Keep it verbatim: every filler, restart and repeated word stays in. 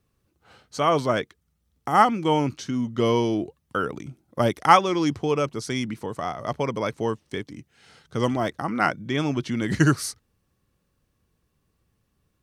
So I was like, I'm going to go early. Like, I literally pulled up the scene before five. I pulled up at like four fifty because I'm like, I'm not dealing with you niggas.